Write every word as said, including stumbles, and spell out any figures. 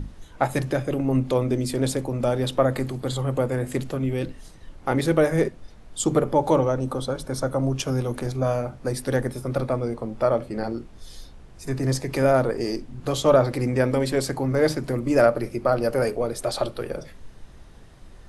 hacerte hacer un montón de misiones secundarias para que tu personaje pueda tener cierto nivel. A mí se me parece súper poco orgánico, ¿sabes? Te saca mucho de lo que es la, la historia que te están tratando de contar. Al final, si te tienes que quedar eh, dos horas grindeando misiones secundarias, se te olvida la principal, ya te da igual, estás harto ya.